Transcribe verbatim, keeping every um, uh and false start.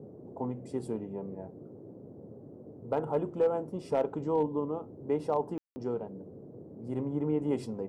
komik bir şey söyleyeceğim ya. Ben Haluk Levent'in şarkıcı olduğunu beş altı yıl önce öğrendim. yirmi yirmi yedi yaşındaydım.